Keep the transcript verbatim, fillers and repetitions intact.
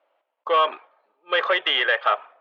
ก็ไม่ค่อยดีเลยครับ